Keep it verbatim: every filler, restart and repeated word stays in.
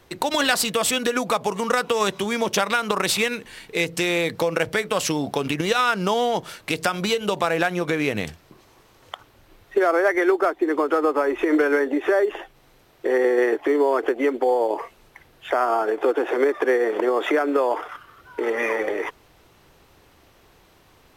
¿Cómo es la situación de Luca? Porque un rato estuvimos charlando recién este, con respecto a su continuidad, ¿no? ¿Qué están viendo para el año que viene? Sí, la verdad que Lucas tiene contrato hasta diciembre del veintiséis. Eh, estuvimos este tiempo ya de todo este semestre negociando eh,